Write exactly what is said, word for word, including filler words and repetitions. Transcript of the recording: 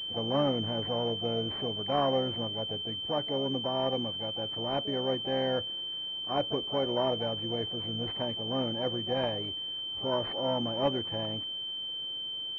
alone has all of those silver dollars, and I've got that big pleco on the bottom. I've got that tilapia right there. I put quite a lot of algae wafers in this tank alone every day, plus all my other tanks.